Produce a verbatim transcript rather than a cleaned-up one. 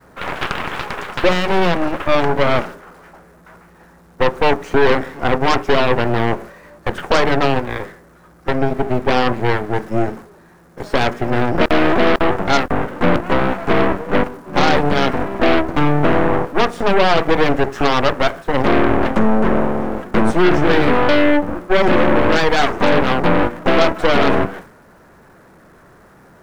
Danny and, and uh, the folks here, I want you all to know it's quite an honor for me to be down here with you this afternoon. Uh, I uh, once in a while get into Toronto, but uh, it's usually well right out, you know. But uh,